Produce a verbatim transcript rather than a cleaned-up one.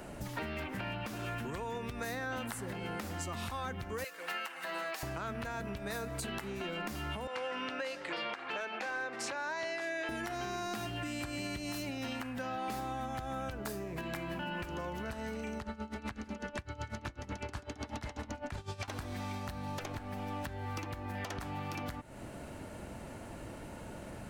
Romance is a heartbreaker. I'm not meant to be a homemaker, and I'm tired of being darling Lorraine.